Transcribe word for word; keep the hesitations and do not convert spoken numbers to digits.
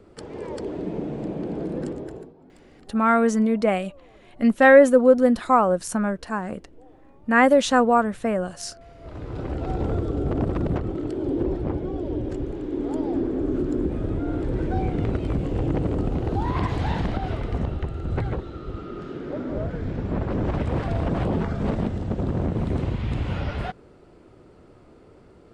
Tomorrow is a new day, and fair is the woodland hall of summer tide. Neither shall water fail us.